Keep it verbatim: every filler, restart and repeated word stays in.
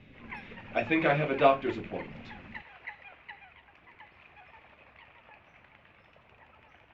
I think I have a doctor's appointment.